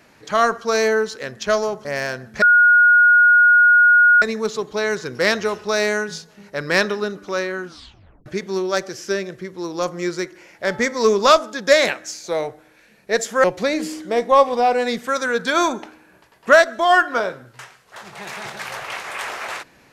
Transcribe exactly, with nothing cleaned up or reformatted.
guitar players and cello and penny whistle players and banjo players and mandolin players, people who like to sing and people who love music and people who love to dance. So it's free. So please make well without any further ado, Greg Boardman.